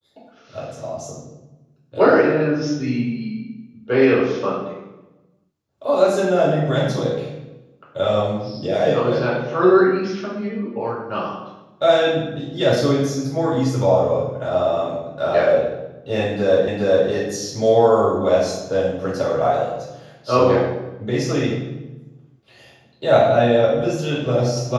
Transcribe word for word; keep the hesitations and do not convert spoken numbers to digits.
Where is the Bay of Fundy? So is that further east from you or not? Okay. Okay.